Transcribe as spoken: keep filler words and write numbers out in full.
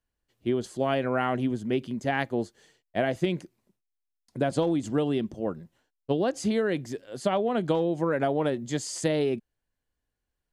He was flying around. He was making tackles. And I think that's always really important. So let's hear. Ex- so I want to go over and I want to just say